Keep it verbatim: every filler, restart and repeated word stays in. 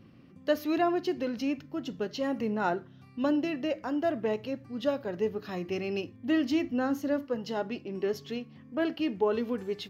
ਤਸਵੀਰਾਂ ਵਿੱਚ ਦਿਲਜੀਤ ਕੁਝ ਬੱਚਿਆਂ ਦੇ ਨਾਲ ਮੰਦਿਰ ਦੇ ਅੰਦਰ ਬਹਿ ਕੇ ਪੂਜਾ ਕਰਦੇ ਵਿਖਾਈ ਦੇ ਰਹੇ ਨੇ। ਦਿਲਜੀਤ ਨਾ ਸਿਰਫ ਪੰਜਾਬੀ ਇੰਡਸਟਰੀ ਬਲਕਿ ਬਾਲੀਵੁੱਡ ਵਿੱਚ